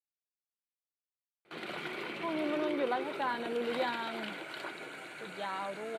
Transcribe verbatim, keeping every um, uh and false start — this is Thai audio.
พวกนี้มันวันหยุดราชการนะรู้หรือยังหยุดยาวด้วย